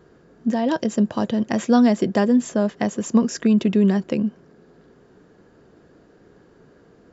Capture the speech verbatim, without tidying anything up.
Dialogue is important as long as it doesn't serve as a smokescreen to do nothing.